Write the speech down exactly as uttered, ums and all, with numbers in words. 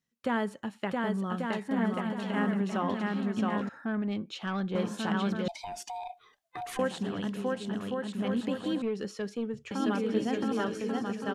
does affect does them long affect them and can result can result in permanent challenges. challenges. Unfortunately, unfortunately, unfortunately, many behaviors associated with trauma present themselves